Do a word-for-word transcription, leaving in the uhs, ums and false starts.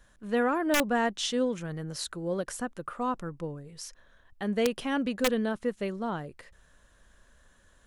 There are no bad children in the school except the Cropper boys, and they can be good enough if they like.